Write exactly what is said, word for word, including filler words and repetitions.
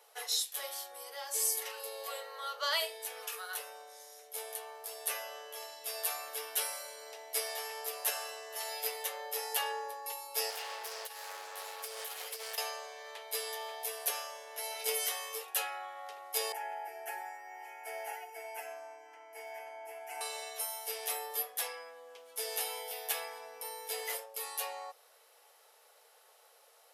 Versprich mir, dass du immer weitermachst.